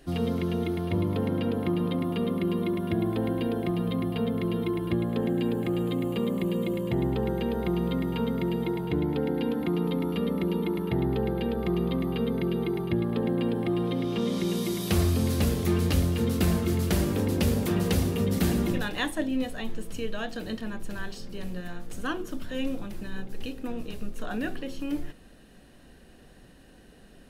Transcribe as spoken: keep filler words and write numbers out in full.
In erster Linie ist eigentlich das Ziel, deutsche und internationale Studierende zusammenzubringen und eine Begegnung eben zu ermöglichen.